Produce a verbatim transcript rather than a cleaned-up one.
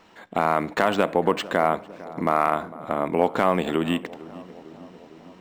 A každá pobočka má lokálnych ľudí,